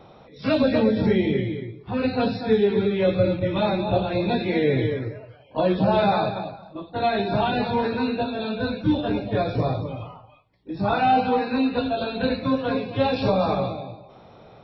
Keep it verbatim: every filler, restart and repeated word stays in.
Sebenarnya, mereka sendiri dunia beriman pakai lagi. Isara, makna isara jodoh kalandar tu kerja sah. Isara jodoh kalandar tu kerja sah.